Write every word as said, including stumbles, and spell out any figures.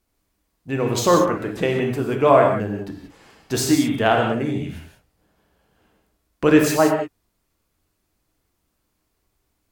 You know, the serpent that came into the garden and deceived Adam and Eve. But it's like